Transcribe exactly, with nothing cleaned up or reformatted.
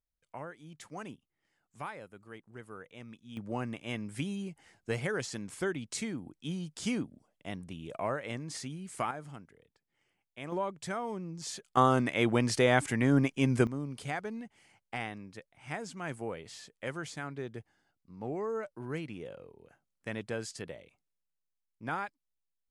R E twenty, via the Great River M E one N V, the Harrison thirty-two E Q, and the R N C five hundred. Analog Tones on a Wednesday afternoon in the Moon Cabin, and has my voice ever sounded more radio than it does today? Not